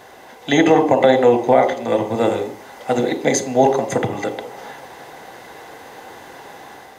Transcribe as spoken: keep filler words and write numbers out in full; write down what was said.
lead role பண்ணுற இன்னொரு quarter வரும்போது அது அது it makes more comfortable that